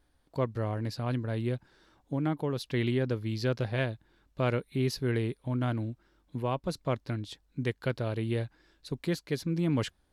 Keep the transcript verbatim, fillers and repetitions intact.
ਕੌਰ ਬਰਾੜ ਨੇ ਸਾਂਝ ਬਣਾਈ ਆ। ਉਹਨਾਂ ਕੋਲ ਆਸਟ੍ਰੇਲੀਆ ਦਾ ਵੀਜ਼ਾ ਤਾਂ ਹੈ, ਪਰ ਇਸ ਵੇਲੇ ਉਹਨਾਂ ਨੂੰ ਵਾਪਸ ਪਰਤਣ 'ਚ ਦਿੱਕਤ ਆ ਰਹੀ ਹੈ। ਸੋ ਕਿਸ ਕਿਸਮ ਦੀਆਂ ਮੁਸ਼ਕ